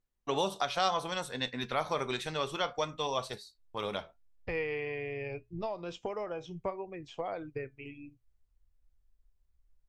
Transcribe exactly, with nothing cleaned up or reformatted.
Pero vos allá más o menos en, el en el trabajo de recolección de basura, ¿cuánto haces por hora? Eh, no, no es por hora, es un pago mensual de mil.